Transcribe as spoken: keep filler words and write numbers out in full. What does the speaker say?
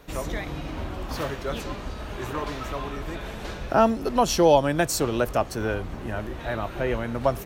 Straight. Sorry, Justin. Is Robbie in trouble, do you think? Um, not sure. I mean, that's sort of left up to the, you know, the M R P. I mean, the one thing